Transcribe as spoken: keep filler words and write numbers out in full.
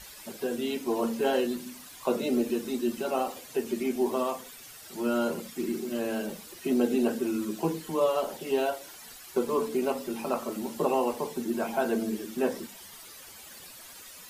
أساليب ووسائل قديمة جديدة جرى تجريبها وفي في مدينة القدس، وهي تدور في نفس الحلقة المفرغة وتصل إلى حالة من الإفلاس.